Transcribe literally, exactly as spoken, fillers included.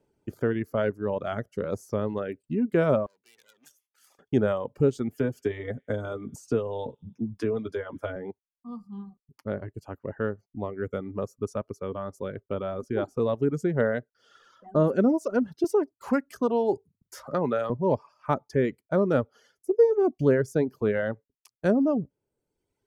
a thirty-five-year-old actress. So I'm like, you go, you know, pushing fifty and still doing the damn thing. Mm-hmm. I, I could talk about her longer than most of this episode, honestly. But uh, so yeah, so lovely to see her. Yeah. Uh, and also, I'm just a quick little, I don't know, little hot take. I don't know. Something about Blair Saint Clair. I don't know